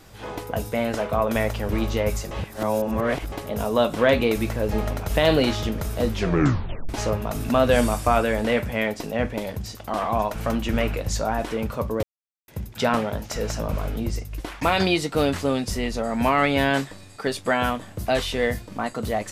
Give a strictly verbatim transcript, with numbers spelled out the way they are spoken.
like bands like All American Rejects and Paramore. And I love reggae because, you know, my family is Jamaican. So my mother and my father and their parents and their parents are all from Jamaica. So I have to incorporate genre into some of my music. My musical influences are Omarion, Chris Brown, Usher, Michael Jackson.